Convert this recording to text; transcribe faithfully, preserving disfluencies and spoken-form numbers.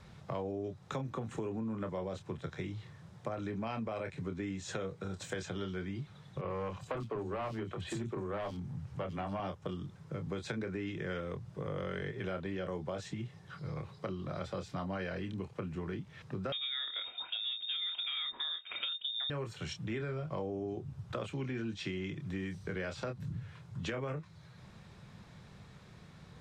او کم کم فورمونو نه باواز پورته کوي پارلیمان باره کې بده فیصله لري خپل پروګرام یو تفصیلی پروګرام برنامه خپل بڅنګ دی اعلان یا روباسي خپل اساسنامه یا عین خپل جوړي نو دا نو ورسره ډیره او تاسو لیدل چې د ریاست جبر